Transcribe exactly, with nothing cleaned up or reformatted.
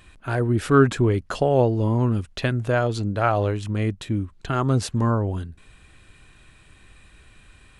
I refer to a call loan of ten thousand dollars made to Thomas Merwin.